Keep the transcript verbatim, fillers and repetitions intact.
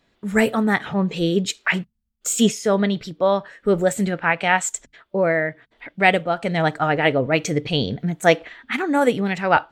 right on that homepage, I see so many people who have listened to a podcast or read a book and they're like, oh, I got to go right to the pain. And it's like, I don't know that you want to talk about